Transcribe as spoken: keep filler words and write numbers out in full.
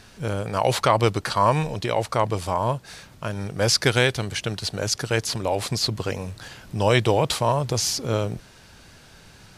eine Aufgabe bekam und die Aufgabe war, ein Messgerät, ein bestimmtes Messgerät zum Laufen zu bringen. Neu dort war, dass